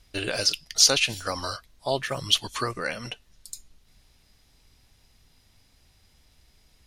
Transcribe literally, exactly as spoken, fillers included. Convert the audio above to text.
As a session drummer, all drums were programmed.